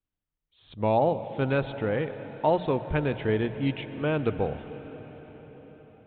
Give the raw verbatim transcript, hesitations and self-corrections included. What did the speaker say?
Small fenestrae also penetrated each mandible.